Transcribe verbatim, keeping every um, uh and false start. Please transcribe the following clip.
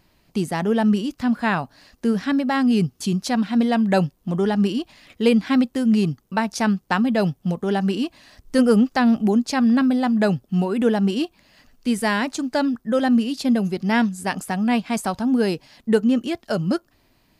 Tỷ giá đô la Mỹ tham khảo từ hai mươi ba nghìn chín trăm hai mươi lăm đồng một đô la Mỹ lên hai mươi tư nghìn ba trăm tám mươi đồng một đô la Mỹ, tương ứng tăng bốn trăm năm mươi lăm đồng mỗi đô la Mỹ. Tỷ giá trung tâm đô la Mỹ trên đồng Việt Nam rạng sáng nay hai mươi sáu tháng mười được niêm yết ở mức